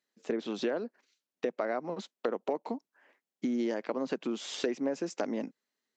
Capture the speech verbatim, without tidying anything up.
servicio social, te pagamos, pero poco, y acabándose tus seis meses también